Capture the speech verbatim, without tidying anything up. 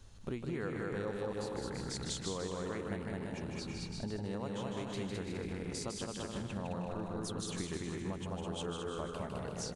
But a year of baleful experience destroyed a great many engines, and in the election of eighteen thirty-eight, the subject of internal improvements was treated with much more reserve by candidates.